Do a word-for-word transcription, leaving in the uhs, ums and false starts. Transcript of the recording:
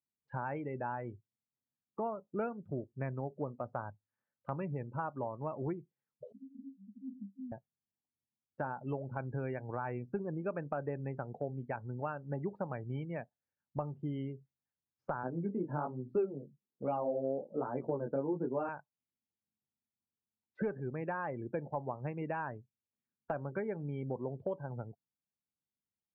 ใช้ใดๆก็เริ่มถูกแนโนกวนประสาททำให้เห็นภาพหลอนว่าอุ้ยจะลงทันเธออย่างไรซึ่งอันนี้ก็เป็นประเด็นในสังคมอีกอย่างหนึ่งว่าในยุคสมัยนี้เนี่ยบางทีศาลยุติธรรมซึ่งเราหลายคนอาจจะรู้สึกว่าเชื่อถือไม่ได้หรือเป็นความหวังให้ไม่ได้แต่มันก็ยังมีบทลงโทษทางสังคม